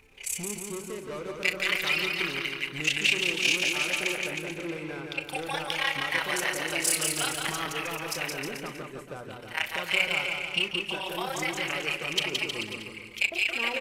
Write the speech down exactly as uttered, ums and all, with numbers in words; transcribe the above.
మీరు చేసే గౌరవప్రదమైన కామెంట్ను మెచ్చుకునే ఏ ఆలోచన తల్లిదండ్రులైనా లేదా మగపిల్ల తల్లిదండ్రులైనా మా వివాహ ఛానల్ని సంప్రదిస్తారు. తద్వారా మీకు చక్కని జీవిత భాగస్వామి దొరుకుతుంది.